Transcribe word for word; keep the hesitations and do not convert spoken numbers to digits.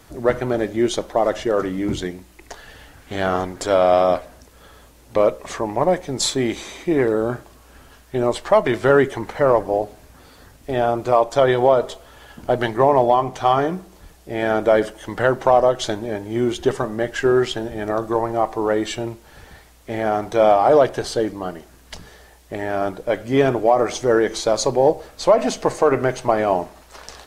recommended use of products you're already using. And uh, but from what I can see here, you know, it's probably very comparable. And I'll tell you what, I've been growing a long time, and I've compared products and, and used different mixtures in, in our growing operation. And uh, I like to save money. And again, water is very accessible, so I just prefer to mix my own.